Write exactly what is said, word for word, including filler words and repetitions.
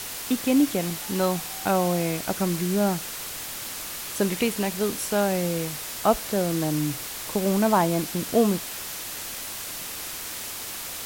igen igen med at, øh, at komme videre. Som de fleste nok ved, så øh, opdagede man coronavarianten omikron